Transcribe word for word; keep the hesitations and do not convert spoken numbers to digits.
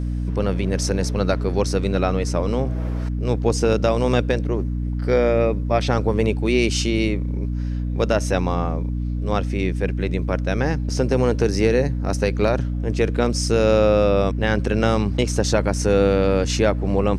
până vineri să ne spună dacă vor să vină la noi sau nu. Nu pot să dau nume pentru că așa am convenit cu ei și vă dați seama, nu ar fi fair play din partea mea. Suntem în întârziere, asta e clar. Încercăm să ne antrenăm mix așa ca să și acumulăm